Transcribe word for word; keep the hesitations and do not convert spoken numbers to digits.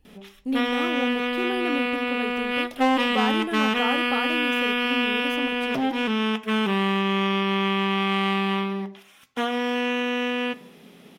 నిన్న ఓ ముఖ్యమైన మీటింగ్‌కు వెళ్తుంటే దారిలో నా కారు పాడయ్యేసరికి నీరసం వచ్చింది.